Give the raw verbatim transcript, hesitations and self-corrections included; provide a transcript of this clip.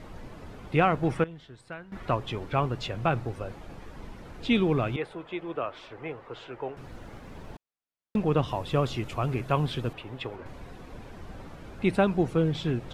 第二部分是三到九章的前半部分，记录了耶稣基督的使命和事工，天国的好消息传给当时的贫穷人。第三部分是